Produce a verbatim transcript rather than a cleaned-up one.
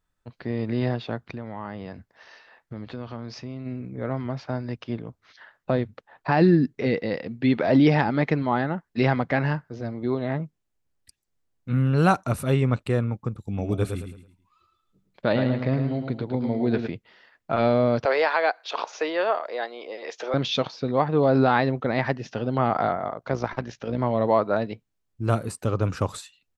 اوكي، ليها شكل معين، من مئتين وخمسين جرام مثلا لكيلو. طيب، هل آه، آه، بيبقى ليها أماكن معينة، ليها مكانها زي ما بيقول يعني؟ مم، لا، في اي مكان ممكن تكون موجودة فيه. في أي مكان ممكن تكون موجودة فيه. آه طب هي حاجة شخصية يعني، استخدام الشخص لوحده، ولا عادي ممكن أي حد يستخدمها، آه كذا حد يستخدمها ورا بعض عادي؟ لا، استخدام شخصي.